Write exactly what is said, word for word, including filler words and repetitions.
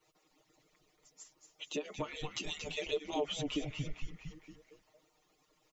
Где мои деньги липовские?